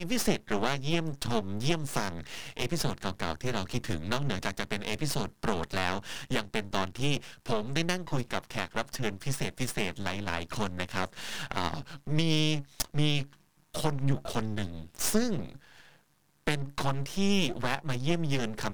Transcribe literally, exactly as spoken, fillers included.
พิเศษหรือว่าเยี่ยมชมเยี่ยมฟังเอพิโซดเก่าๆที่เราคิดถึงนอกเหนือจากจะเป็นเอพิโซดโปรดแล้วยังเป็นตอนที่ผมได้นั่งคุยกับแขกรับเชิญพิเศษพิเศษหลายๆคนนะครับมีมีคนอยู่คนหนึ่งซึ่งเป็นคนที่แวะมาเยี่ยมเยือนค